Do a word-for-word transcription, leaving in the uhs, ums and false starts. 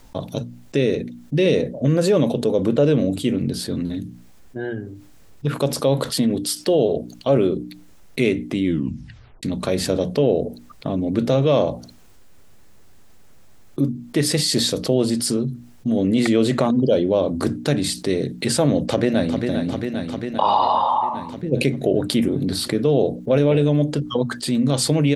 あって、で、同じようなことが豚でも起きるんですよね。うん。で、不活化ワクチンを打つと、ある A っていうの会社だと、あの、豚が打って接種した当日、もうにじゅうよじかんぐらいはぐったりして、餌も食べないみたいな、食べない、食べない、食べない、ああ。食べない、食べが結構起きるんですけど、我々が持ってたワクチンがそのリ